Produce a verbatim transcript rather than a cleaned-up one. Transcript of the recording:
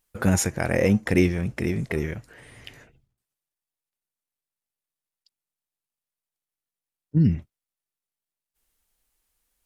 Cansa, cara. É incrível, incrível, incrível. Hum.